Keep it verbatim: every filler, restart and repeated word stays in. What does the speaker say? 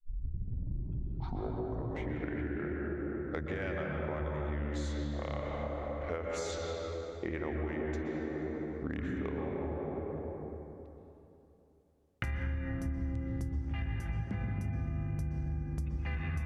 Chrono computer. Again, I'm going to use uh, P E F S eight oh eight refill.